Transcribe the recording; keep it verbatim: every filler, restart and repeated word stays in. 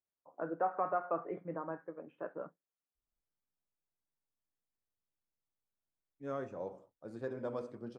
Also das war das, was ich mir damals gewünscht hätte. Ja, ich auch. Also ich hätte mir damals gewünscht,